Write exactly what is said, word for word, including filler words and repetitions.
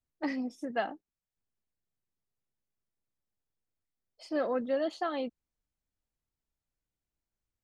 是的，是，我觉得上一